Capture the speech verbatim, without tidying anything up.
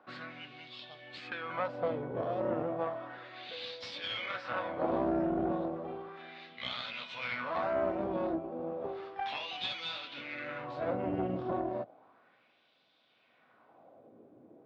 Sevmesen var var, sevmesen var var, beni koy var var, kal demedim sen.